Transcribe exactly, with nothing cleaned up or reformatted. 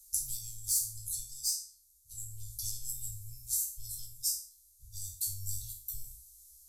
medio sumergidas revoloteaban algunos pájaros de quimérico